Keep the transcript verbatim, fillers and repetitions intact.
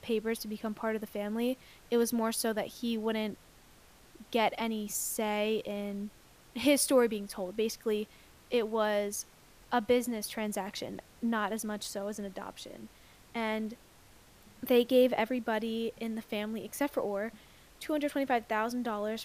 papers to become part of the family. It was more so that he wouldn't get any say in his story being told. Basically, it was a business transaction, not as much so as an adoption. And they gave everybody in the family, except for Orr, two hundred twenty-five thousand dollars